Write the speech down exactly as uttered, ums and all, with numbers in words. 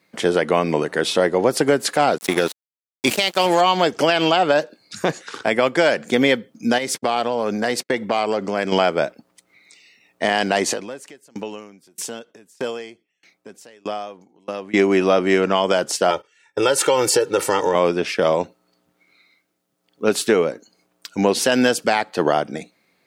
As I go in the liquor store, I go, what's a good scotch? He goes, you can't go wrong with Glenlivet. I go, good. Give me a nice bottle, a nice big bottle of Glenlivet. And I said, let's get some balloons. It's it's silly that say love, love you, we love you, and all that stuff. And let's go and sit in the front row of the show. Let's do it. And we'll send this back to Rodney.